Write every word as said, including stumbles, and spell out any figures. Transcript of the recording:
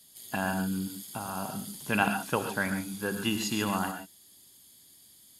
and uh, they're not filtering the D C line.